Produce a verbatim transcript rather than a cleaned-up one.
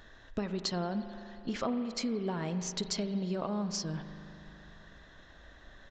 By return, leave only two lines to tell me your answer.